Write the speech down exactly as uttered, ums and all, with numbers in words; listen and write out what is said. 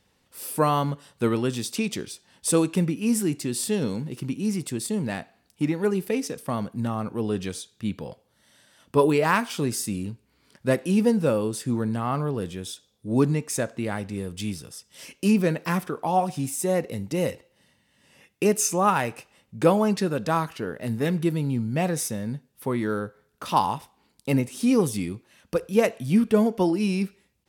from the religious teachers. So it can be easily to assume, it can be easy to assume that he didn't really face it from non-religious people. But we actually see that even those who were non-religious wouldn't accept the idea of Jesus, even after all he said and did. It's like going to the doctor and them giving you medicine for your cough and it heals you, but yet you don't believe